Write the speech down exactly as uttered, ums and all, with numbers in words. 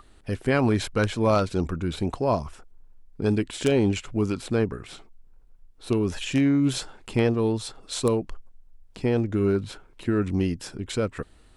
A family specialized in producing cloth and exchanged with its neighbors. So with shoes, candles, soap, canned goods, cured meats, et cetera.